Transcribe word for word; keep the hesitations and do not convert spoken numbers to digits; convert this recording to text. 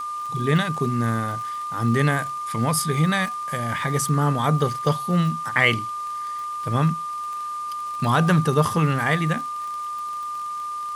كلنا كنا عندنا في مصر هنا آه، حاجة اسمها معدل تضخم عالي. تمام. معدل التضخم العالي ده